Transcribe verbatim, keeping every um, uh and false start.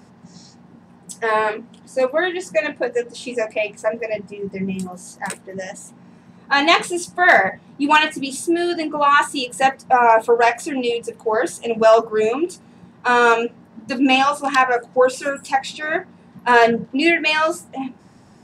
Um, so we're just going to put that she's okay because I'm going to do their nails after this. Uh, next is fur. You want it to be smooth and glossy, except uh, for Rex or nudes, of course, and well-groomed. Um, the males will have a coarser texture. Uh, neutered males,